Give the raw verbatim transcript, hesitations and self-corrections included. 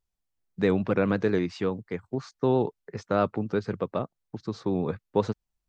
de un programa de televisión que justo estaba a punto de ser papá, justo su esposa